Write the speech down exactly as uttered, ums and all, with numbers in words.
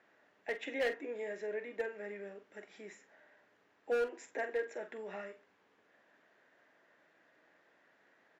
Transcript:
Actually, I think he has already done very well, but his own standards are too high.